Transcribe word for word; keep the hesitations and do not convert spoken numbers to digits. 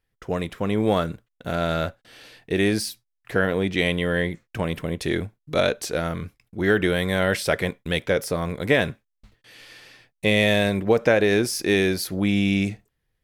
twenty twenty-one. Uh, it is currently January twenty twenty-two, but um, we are doing our second Make That Song again. And what that is, is we